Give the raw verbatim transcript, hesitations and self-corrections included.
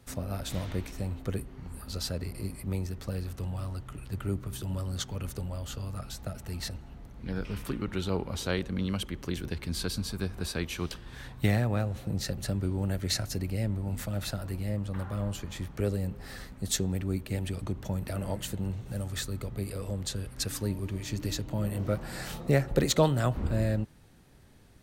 For that's not a big thing, but it, as I said, it, it means the players have done well, the, the group have done well, and the squad have done well. So that's that's decent. Yeah, the, the Fleetwood result aside, I mean, you must be pleased with the consistency the, the side showed. Yeah, well, in September we won every Saturday game. We won five Saturday games on the bounce, which is brilliant. The two midweek games, we got a good point down at Oxford, and then obviously got beat at home to, to Fleetwood, which is disappointing. But yeah, but it's gone now. Um,